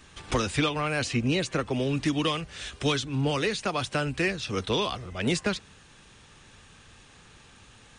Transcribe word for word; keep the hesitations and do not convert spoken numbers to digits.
por decirlo de alguna manera, siniestra como un tiburón, pues molesta bastante, sobre todo a los bañistas